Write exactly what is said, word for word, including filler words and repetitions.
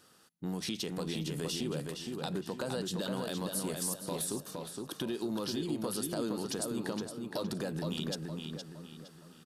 Musicie podjąć wysiłek, aby pokazać daną emocję w sposób, który umożliwi pozostałym uczestnikom odgadnięcie.